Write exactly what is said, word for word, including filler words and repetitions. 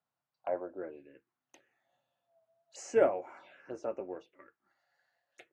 I regretted it. So, that's not the worst part.